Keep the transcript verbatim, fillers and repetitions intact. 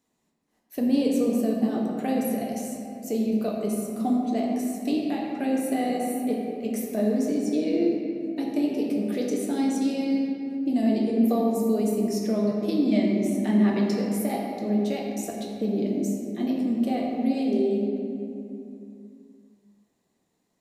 For me, it's also about the process. So you've got this complex feedback process, it exposes you, I think, it can criticise you, you know, and it involves voicing strong opinions and having to accept or reject such opinions, and it can get really